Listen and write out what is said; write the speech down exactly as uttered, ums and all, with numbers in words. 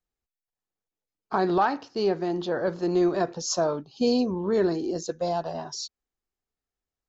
I like the Avenger of the new episode. He really is a badass.